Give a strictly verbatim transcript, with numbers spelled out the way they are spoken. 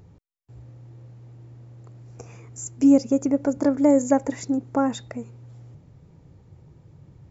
сбер я тебя поздравляю с завтрашней пашкой